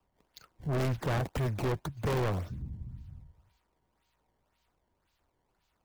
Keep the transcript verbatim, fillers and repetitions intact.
We got to get bail.